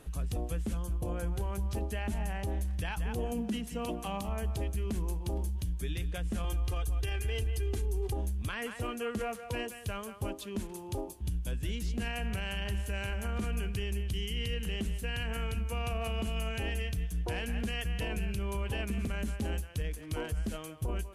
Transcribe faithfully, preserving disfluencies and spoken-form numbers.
Cause if a sound boy want to die, that won't be so hard to do. We lick a sound, cut them in two. My sound the roughest sound for two. Cause each night my sound been killing sound boy, and let them know them must not take my sound for